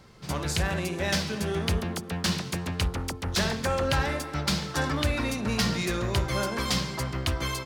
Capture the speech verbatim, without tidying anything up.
On a sunny afternoon, jungle light, I'm living in the open.